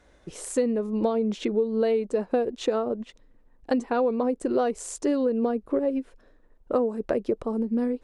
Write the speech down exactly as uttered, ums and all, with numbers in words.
The sin of mine she will lay to her charge. And how am I to lie still in my grave? Oh, I beg your pardon, Mary.